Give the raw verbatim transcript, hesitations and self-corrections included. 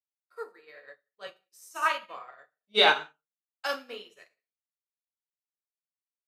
career, like, sidebar. Yeah. Amazing.